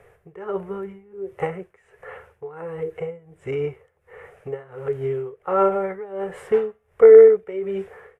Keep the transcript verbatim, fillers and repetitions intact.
W, X, Y, and Z. Now you are a super baby.